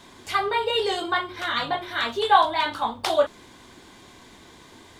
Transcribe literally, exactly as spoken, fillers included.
ฉันไม่ได้ลืมมันหายมันหายที่โรงแรมของคุณ